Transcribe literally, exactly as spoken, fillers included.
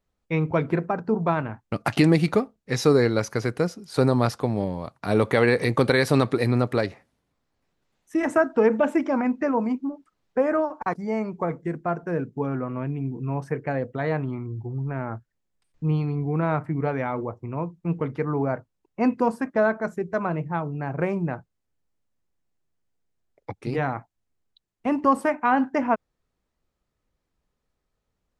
en cualquier parte urbana. No, aquí en México, eso de las casetas suena más como a lo que habría- encontrarías en una, pla- en una playa. Sí, exacto, es básicamente lo mismo, pero aquí en cualquier parte del pueblo, no en ningún, no cerca de playa ni en ninguna, ni ninguna figura de agua, sino en cualquier lugar. Entonces cada caseta maneja una reina, Ok. ya. Entonces antes